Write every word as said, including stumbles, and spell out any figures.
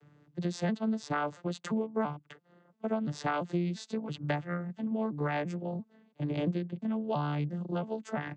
The descent on the south was too abrupt, but on the southeast it was better and more gradual, and ended in a wide, level track.